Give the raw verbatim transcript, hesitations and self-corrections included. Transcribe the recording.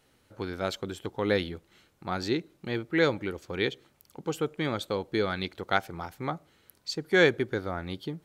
που διδάσκονται στο κολέγιο, μαζί με επιπλέον πληροφορίες όπως το τμήμα στο οποίο ανήκει το κάθε μάθημα, σε ποιο επίπεδο ανήκει,